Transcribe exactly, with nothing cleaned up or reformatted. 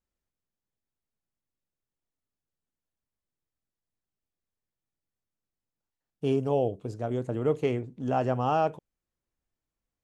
Eh, no, pues Gaviota, yo creo que la llamada